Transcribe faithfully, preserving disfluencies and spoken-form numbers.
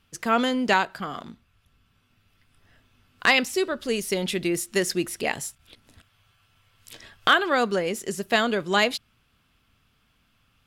common dot com. I am super pleased to introduce this week's guest. Ana Robles is the founder of Life